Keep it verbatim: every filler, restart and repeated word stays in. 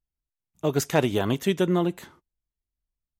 Agus cad a dhéanfaidh tú dé nollag?